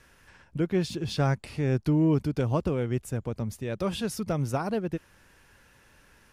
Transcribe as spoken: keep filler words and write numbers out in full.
Dokiaľ však tu, tu hotovej veci potom stia. To, že sú tam záde,